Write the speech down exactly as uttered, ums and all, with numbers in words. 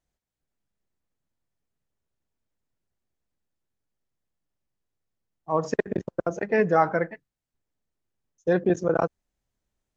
और सिर्फ इस वजह से कि जा करके, सिर्फ इस वजह से।